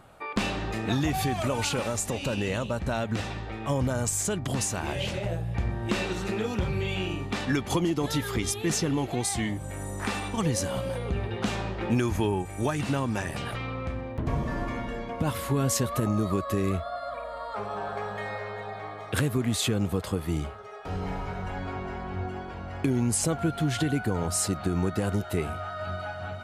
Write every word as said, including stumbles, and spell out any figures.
L'effet blancheur instantané imbattable en un seul brossage. Le premier dentifrice spécialement conçu pour les hommes. Nouveau Whitener Man. Parfois, certaines nouveautés révolutionnent votre vie. Une simple touche d'élégance et de modernité.